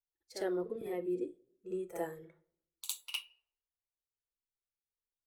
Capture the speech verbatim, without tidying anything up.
kya makumi abiri n'itaano.